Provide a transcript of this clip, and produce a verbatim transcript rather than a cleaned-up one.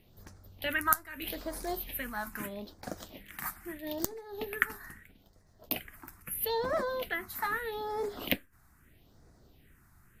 Did my mom got me for Christmas? Because I love gold. So much fun.